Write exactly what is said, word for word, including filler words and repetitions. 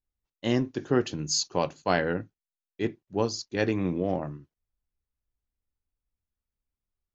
And the curtains caught fire; it was getting warm.